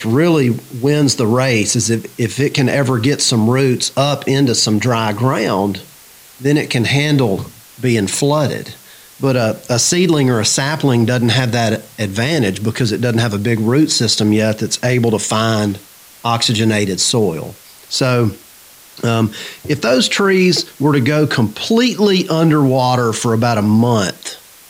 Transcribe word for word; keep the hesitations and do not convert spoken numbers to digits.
really wins the race is if, if it can ever get some roots up into some dry ground, then it can handle being flooded. But a, a seedling or a sapling doesn't have that advantage because it doesn't have a big root system yet that's able to find oxygenated soil. So um, if those trees were to go completely underwater for about a month,